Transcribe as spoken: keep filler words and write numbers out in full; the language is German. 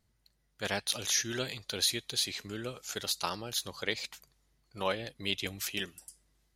Bereits als Schüler interessierte sich Müller für das damals noch recht neue Medium Film.